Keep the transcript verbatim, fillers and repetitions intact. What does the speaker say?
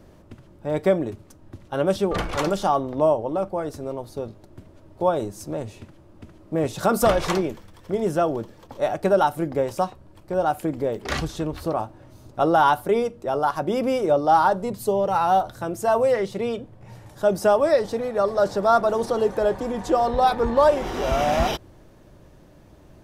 هي كملت. انا ماشي انا ماشي على الله والله. كويس ان انا وصلت. كويس ماشي ماشي. خمسة وعشرين. مين يزود؟ إيه كده العفريت جاي صح؟ كده العفريت جاي. خش له بسرعه. يلا يا عفريت يلا يا حبيبي يلا عدي بسرعه. خمسة وعشرين خمسة وعشرين. يلا يا شباب انا اوصل لل ثلاثين ان شاء الله. اعمل لايك.